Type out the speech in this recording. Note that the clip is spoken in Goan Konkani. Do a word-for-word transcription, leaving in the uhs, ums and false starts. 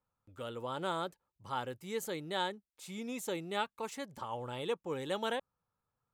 गलवानांत भारतीय सैन्यान चिनी सैन्याक कशें धांवडायलें पळयलें मरे?